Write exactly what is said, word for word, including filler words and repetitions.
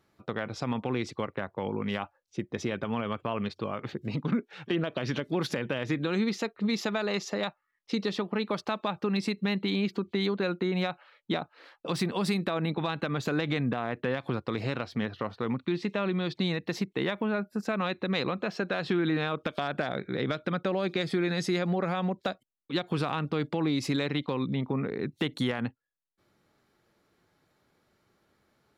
käydä saman poliisikorkeakoulun ja sitten sieltä molemmat valmistua niin kuin rinnakkaisilta kursseilta ja sitten oli hyvissä, hyvissä väleissä ja sitten jos joku rikos tapahtui, niin sitten mentiin, istuttiin, juteltiin ja, ja osin, osinta on niin kuin vaan tämmöistä legendaa, että Jakuzat oli herrasmiesrostoja, mutta kyllä sitä oli myös niin, että sitten Jakuzat sanoi, että meillä on tässä tämä syyllinen ja ottakaa tämä, ei välttämättä ole oikea syyllinen siihen murhaan, mutta Jakuza antoi poliisille rikon niin kuin tekijän